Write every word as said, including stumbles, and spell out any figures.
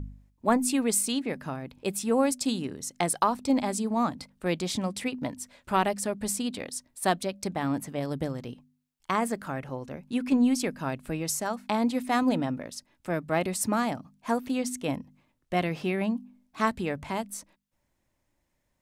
Once you receive your card, it's yours to use as often as you want for additional treatments, products, or procedures, subject to balance availability. As a cardholder, you can use your card for yourself and your family members for a brighter smile, healthier skin, better hearing, happier pets,